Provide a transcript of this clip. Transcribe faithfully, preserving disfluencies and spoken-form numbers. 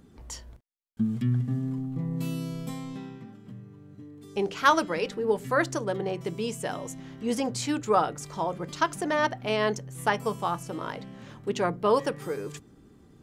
In CALIBRATE, we will first eliminate the B cells using two drugs called rituximab and cyclophosphamide, which are both approved